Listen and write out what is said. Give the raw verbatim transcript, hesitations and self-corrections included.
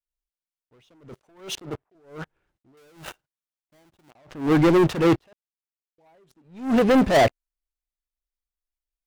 where some of the poorest of the poor live hand to mouth, and we're giving today ten lives that you have impacted.